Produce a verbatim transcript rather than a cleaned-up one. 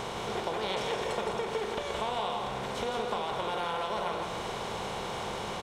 ผมเองก็เชื่อมต่อธรรมดาเราก็ทำ